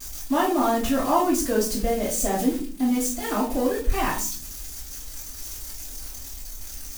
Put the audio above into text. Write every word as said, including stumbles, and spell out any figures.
My monitor always goes to bed at seven, and it's now quarter past.